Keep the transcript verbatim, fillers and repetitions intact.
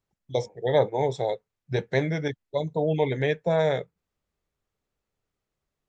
las carreras, ¿no? O sea, depende de cuánto uno le meta.